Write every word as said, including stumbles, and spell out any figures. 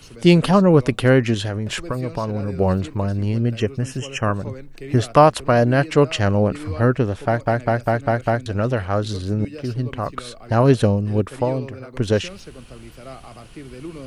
The encounter with the carriages having sprung upon Winterbourne's mind the image of Missus Charman, his thoughts by a natural channel went from her to the fact back back back back back and other houses in the two Hintocks, now his own, would fall into her possession.